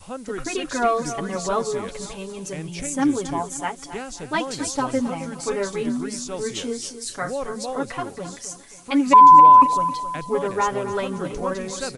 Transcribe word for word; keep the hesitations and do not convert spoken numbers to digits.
The pretty girls and their well-groomed companions in the assembly ball set like to stop in there for their rings, brooches, scarfs, or cufflinks, and very frequent were the rather languid orders.